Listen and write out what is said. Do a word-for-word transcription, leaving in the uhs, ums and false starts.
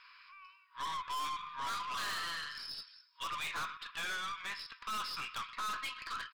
Wrong, wrong, wrong. What do we have to do, Mister Person Duck? Oh, I think we got a